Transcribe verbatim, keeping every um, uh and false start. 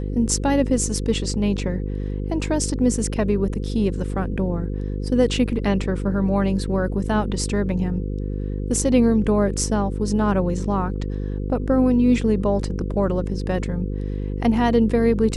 in spite of his suspicious nature, and trusted Missus Kebby with the key of the front door, so that she could enter for her morning's work without disturbing him. The sitting-room door itself was not always locked, but Berwin usually bolted the portal of his bedroom, and had invariably